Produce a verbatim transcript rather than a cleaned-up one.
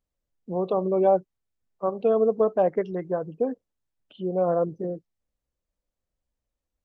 वो तो हम लोग यार, हम तो यार मतलब पूरा पैकेट लेके आते थे कि ना आराम से।